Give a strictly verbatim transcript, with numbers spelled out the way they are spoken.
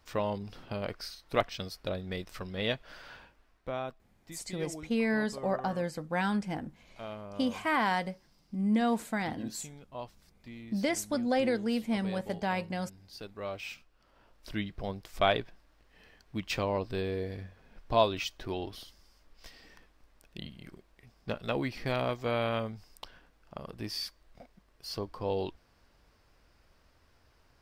from uh, extractions that I made from Maya. But to his peers cover, or others around him. Uh, he had no friends. This would later leave him with a diagnosis ZBrush three point five, which are the polish tools. You, now, now we have um, uh, this so-called